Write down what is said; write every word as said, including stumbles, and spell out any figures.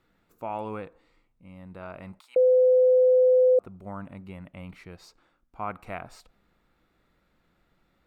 follow it, and uh, and keep the Born Again Anxious podcast.